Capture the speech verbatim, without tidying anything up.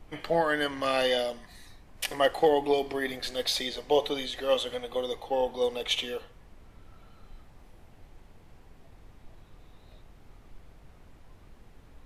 important in my um, in my Coral Glow breedings next season. Both of these girls are going to go to the Coral Glow next year.